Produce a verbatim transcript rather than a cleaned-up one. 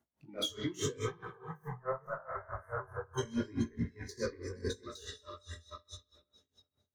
La solución es una inteligencia de